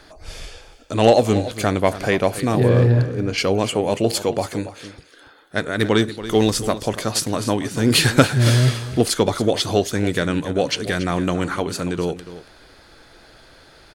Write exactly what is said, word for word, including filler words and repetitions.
And a lot of them kind of have paid off now yeah, uh, yeah. in the show. That's what I'd love to go back and anybody go and listen to that podcast and let us know what you think. Yeah. Love to go back and watch the whole thing again and, and watch it again now, knowing how it's ended up.